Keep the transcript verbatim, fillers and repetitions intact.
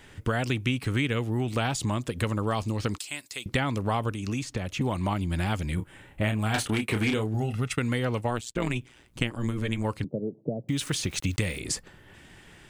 Bradley B. Cavito ruled last month that Governor Ralph Northam can't take down the Robert E. Lee statue on Monument Avenue. And last week, Cavito ruled Richmond Mayor LeVar Stoney can't remove any more Confederate statues for sixty days.